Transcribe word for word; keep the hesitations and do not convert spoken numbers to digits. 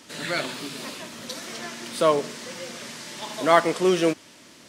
So, in our conclusion,